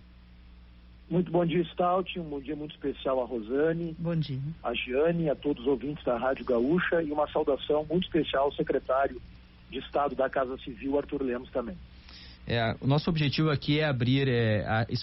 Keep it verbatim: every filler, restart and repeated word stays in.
Muito bom dia, Stout. Um bom dia muito especial a Rosane. Bom dia. A Giane, a todos os ouvintes da Rádio Gaúcha, e uma saudação muito especial ao secretário de Estado da Casa Civil, Arthur Lemos, também. É, o nosso objetivo aqui é abrir é, a